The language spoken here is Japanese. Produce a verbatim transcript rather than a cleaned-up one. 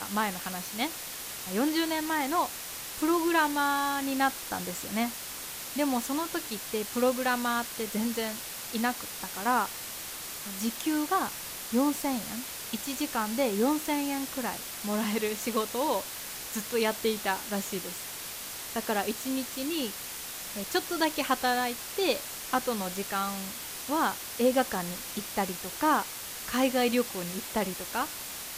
前の話ね、よんじゅうねんまえのプログラマーになったんですよね。でもその時ってプログラマーって全然いなくったから、時給がよんせんえん、いちじかんでよんせんえんくらいもらえる仕事をずっとやっていたらしいです。だからいちにちにちょっとだけ働いて、後の時間は映画館に行ったりとか海外旅行に行ったりとか、